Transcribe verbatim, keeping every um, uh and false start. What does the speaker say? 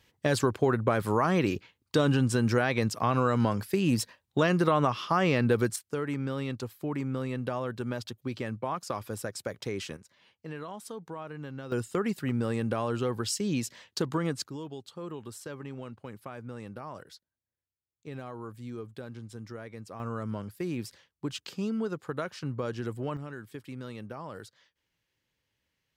As reported by Variety, Dungeons and Dragons Honor Among Thieves landed on the high end of its thirty million to forty million dollars domestic weekend box office expectations, and it also brought in another thirty-three million dollars overseas to bring its global total to seventy-one point five million dollars. In our review of Dungeons and Dragons Honor Among Thieves, which came with a production budget of one hundred fifty million dollars,